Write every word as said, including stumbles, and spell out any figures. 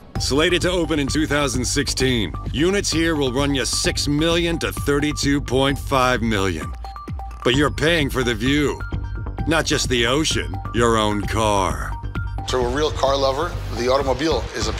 Slated to open in two thousand sixteen, units here will run you six million to thirty-two point five million. But you're paying for the view. Not just the ocean, your own car. To a real car lover, the automobile is a